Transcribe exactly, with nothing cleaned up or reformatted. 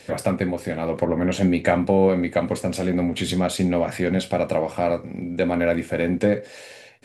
bastante emocionado. Por lo menos en mi campo, en mi campo están saliendo muchísimas innovaciones para trabajar de manera diferente